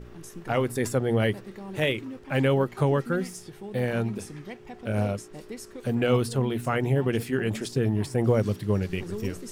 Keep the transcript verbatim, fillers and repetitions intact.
I would say something like, hey, I know we're coworkers, and uh, a no is totally fine here, but if you're interested and you're single, I'd love to go on a date with you.